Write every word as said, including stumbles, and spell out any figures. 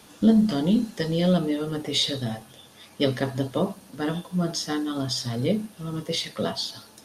L'Antoni tenia la meva mateixa edat, i al cap de poc vàrem començar a anar a la Salle a la mateixa classe.